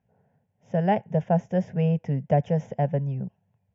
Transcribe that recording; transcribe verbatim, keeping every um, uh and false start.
select the fastest way to Duchess Avenue